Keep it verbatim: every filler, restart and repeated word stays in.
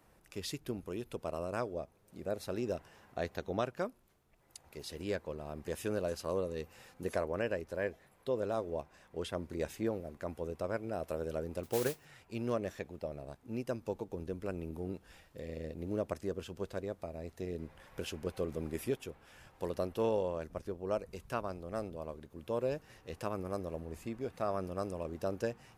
que existe un proyecto para dar agua y dar salida a esta comarca, que sería con la ampliación de la desaladora de, de Carbonera y traer todo el agua o esa ampliación al campo de Taberna a través de la venta al pobre, y no han ejecutado nada, ni tampoco contemplan ningún eh, ninguna partida presupuestaria para este presupuesto del dos mil dieciocho. Por lo tanto, el Partido Popular está abandonando a los agricultores, está abandonando a los municipios, está abandonando a los habitantes